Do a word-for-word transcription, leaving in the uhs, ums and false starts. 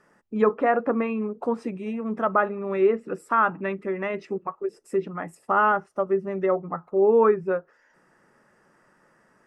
E eu quero também conseguir um trabalhinho extra, sabe, na internet, uma coisa que seja mais fácil, talvez vender alguma coisa.